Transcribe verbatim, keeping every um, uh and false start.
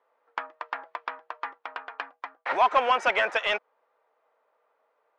Welcome once again to In